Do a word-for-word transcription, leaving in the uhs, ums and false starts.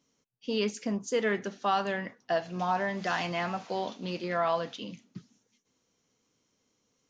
He is considered the father of modern dynamical meteorology.